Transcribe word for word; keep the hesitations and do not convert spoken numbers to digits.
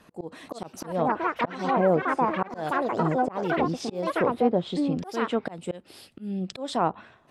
顾小朋友，然后还有其他的呃家里的一些琐碎的事情，所以就感觉嗯多少